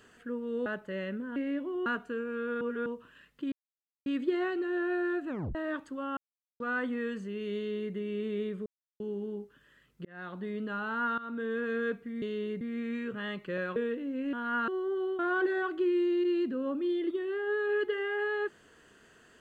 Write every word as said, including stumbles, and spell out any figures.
Floatem matelot qui viennent vers toi, joyeux et dévots. Garde une âme pure, un cœur et un à leur guide au milieu des